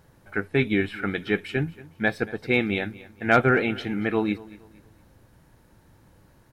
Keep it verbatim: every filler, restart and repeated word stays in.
after figures from Egyptian, Mesopotamian, and other ancient Middle Eastern